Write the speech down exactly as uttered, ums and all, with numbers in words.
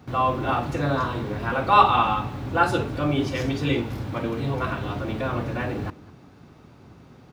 เราพิจารณาอยู่นะฮะแล้วก็ล่าสุดก็มีเชฟมิชลินมาดูที่ห้องอาหารเราตอนนี้ก็กำลังจะได้หนึ่ง